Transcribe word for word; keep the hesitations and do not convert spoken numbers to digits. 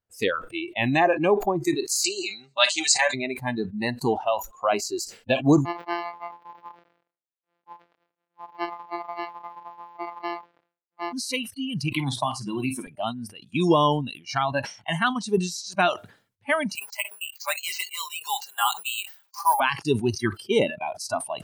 therapy, and that at no point did it seem like he was having any kind of mental health crisis that would... Safety and taking responsibility for the guns that you own, that your child has, and how much of it is just about parenting techniques. Like, is it illegal to not be proactive with your kid about stuff like